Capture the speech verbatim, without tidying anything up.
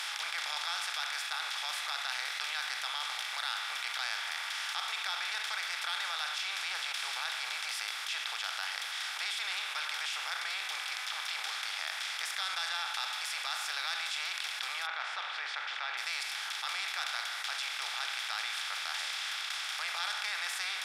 उनके भौकाल से पाकिस्तान खौफ खाता है। दुनिया के तमाम हुक्मरान उनके कायल हैं। अपनी काबिलियत पर इतराने वाला चीन भी अजीत डोभाल की नीति से चित हो जाता है। देश ही नहीं बल्कि विश्व भर में उनकी तूती बोलती है। इसका अंदाजा आप इसी बात से लगा लीजिए कि दुनिया का सबसे शक्तिशाली देश अमेरिका तक अजीत डोभाल की तारीफ करता है। वहीं भारत के एन एस ए